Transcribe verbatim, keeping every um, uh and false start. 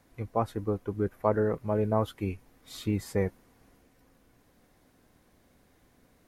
"Impossible to beat Father Malinowski," she said.